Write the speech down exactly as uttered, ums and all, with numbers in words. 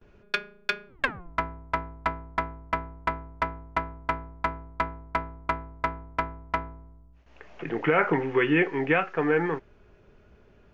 Et donc là, comme vous voyez, on garde quand même